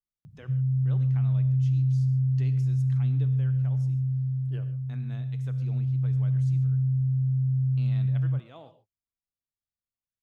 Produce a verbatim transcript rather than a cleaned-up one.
they're really kind of like the Chiefs. Diggs is kind of their Kelsey. Yeah. And then, except he only he plays wide receiver. And everybody else